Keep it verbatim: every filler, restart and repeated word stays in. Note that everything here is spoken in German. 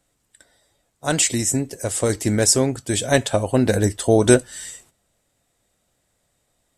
Anschließend erfolgt die Messung durch Eintauchen der Elektrode